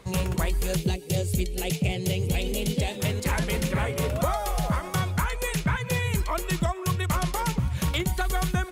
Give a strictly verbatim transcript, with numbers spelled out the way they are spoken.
Right girls, black girls, fit like canning, whining, jamming, jamming, grinding.